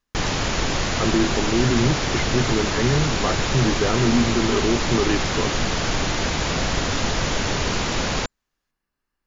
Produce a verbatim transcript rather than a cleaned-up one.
An den vom Nebel nicht bestrichenen Hängen wachsen die wärmer liegenden roten Rebsorten.